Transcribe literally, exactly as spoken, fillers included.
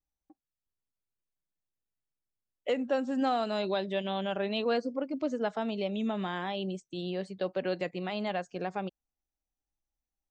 Entonces, no, no, igual yo no, no reniego eso porque pues es la familia de mi mamá y mis tíos y todo, pero ya te imaginarás que la familia